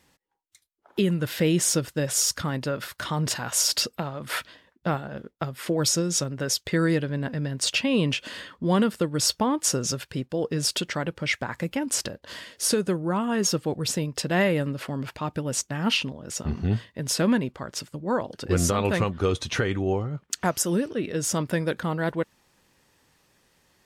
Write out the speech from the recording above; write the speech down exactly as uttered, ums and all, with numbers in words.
in the face of this kind of contest of uh, of forces and this period of immense change, one of the responses of people is to try to push back against it. So the rise of what we're seeing today in the form of populist nationalism mm-hmm. in so many parts of the world. When is Donald Trump goes to trade war? Absolutely, is something that Conrad would